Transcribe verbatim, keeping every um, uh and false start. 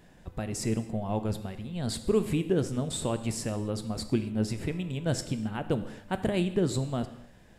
Apareceram com algas marinhas providas não só de células masculinas e femininas que nadam, atraídas uma